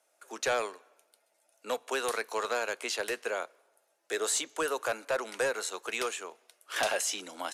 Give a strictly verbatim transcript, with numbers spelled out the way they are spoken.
escucharlo. No puedo recordar aquella letra, pero sí puedo cantar un verso criollo, así nomás.